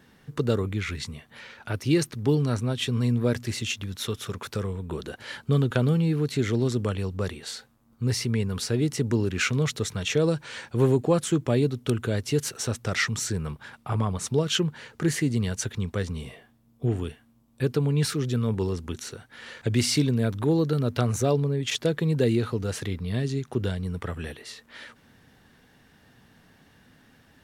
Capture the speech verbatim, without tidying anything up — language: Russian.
по дороге жизни. Отъезд был назначен на январь тысяча девятьсот сорок второго года, но накануне его тяжело заболел Борис. На семейном совете было решено, что сначала в эвакуацию поедут только отец со старшим сыном, а мама с младшим присоединятся к ним позднее. Увы, этому не суждено было сбыться. Обессиленный от голода, Натан Залманович так и не доехал до Средней Азии, куда они направлялись.